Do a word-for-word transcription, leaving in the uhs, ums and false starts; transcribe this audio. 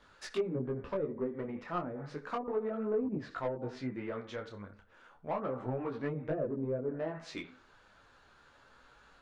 This game had been played a great many times. A couple of young ladies called to see the young gentleman, one of whom was named Bed and the other Nancy.